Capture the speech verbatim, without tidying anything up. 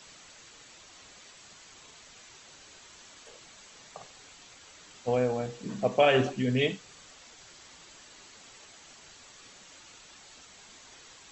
Ouais, ouais. Papa a espionné.